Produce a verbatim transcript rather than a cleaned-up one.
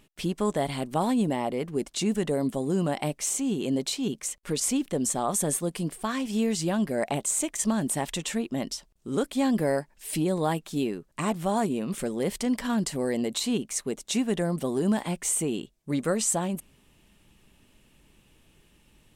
People that had volume added with Juvederm Voluma X C in the cheeks perceived themselves as looking five years younger at six months after treatment. Look younger, feel like you. Add volume for lift and contour in the cheeks with Juvederm Voluma X C. Reverse signs.